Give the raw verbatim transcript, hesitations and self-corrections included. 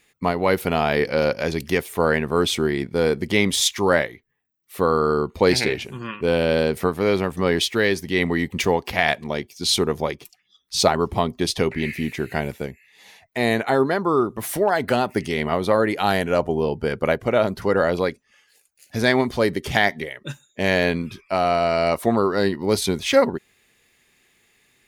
my wife and I, uh, as a gift for our anniversary, the, the game Stray for PlayStation. Mm-hmm. The for, for those who aren't familiar, Stray is the game where you control a cat and like this sort of like cyberpunk dystopian future kind of thing. And I remember before I got the game, I was already eyeing it up a little bit, but I put out on Twitter, I was like, has anyone played the cat game? And uh, former uh, listener of the show